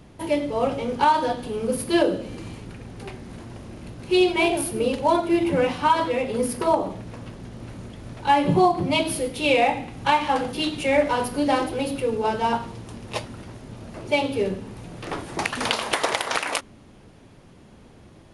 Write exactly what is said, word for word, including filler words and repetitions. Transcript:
basketball and other things too. He makes me want to try harder in school. I hope next year I have a teacher as good as Mister Wada. Thank you.